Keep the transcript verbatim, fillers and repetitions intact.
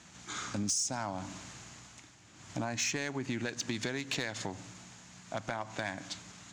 and sour. And I share with you, let's be very careful about that.